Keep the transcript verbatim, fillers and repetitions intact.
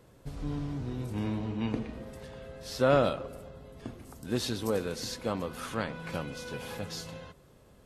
So, this is where the scum of Frank comes to fester.